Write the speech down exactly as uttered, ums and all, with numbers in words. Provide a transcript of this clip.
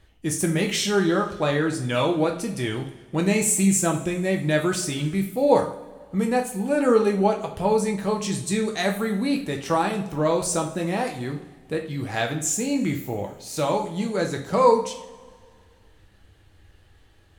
is to make sure your players know what to do when they see something they've never seen before. I mean, that's literally what opposing coaches do every week. They try and throw something at you that you haven't seen before. So you as a coach